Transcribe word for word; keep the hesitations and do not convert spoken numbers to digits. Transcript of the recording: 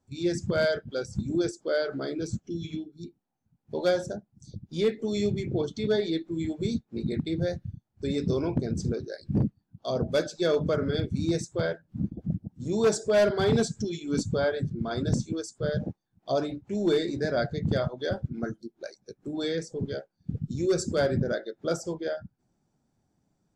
We square plus you square minus two you we होगा ऐसा। ये टू यू वी पॉजिटिव है, ये टू यू वी निगेटिव है, तो ये दोनों कैंसिल हो जाएंगे और बच गया ऊपर में we square, you square minus two you square is minus you square और ये टू ए इधर आके क्या हो गया मल्टीप्लाई, तो टू ए एस हो गया, यू स्क्वायर इधर आके प्लस हो गया,